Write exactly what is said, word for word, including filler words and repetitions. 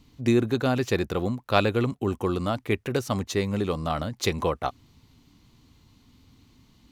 ദീർഘകാല ചരിത്രവും കലകളും ഉൾക്കൊള്ളുന്ന കെട്ടിടസമുച്ചയങ്ങളിലൊന്നാണ് ചെങ്കോട്ട.